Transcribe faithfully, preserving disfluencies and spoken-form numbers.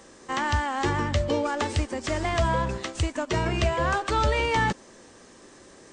wala sitachelewa, sitokawia.